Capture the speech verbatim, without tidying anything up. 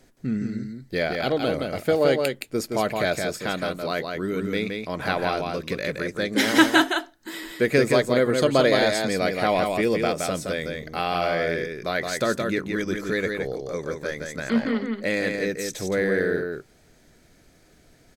Mm-hmm. Yeah, yeah, I don't know. I, don't know. I, feel, I feel like, like this, this podcast, podcast has kind, kind of like, like ruined me, me on how, how I look, look at everything now. Because, because like whenever, whenever somebody, somebody asks me like how, how I feel about, about something, something, I like start, start to get, get really, really critical, critical over things now, mm-hmm. and, and it's, it's to where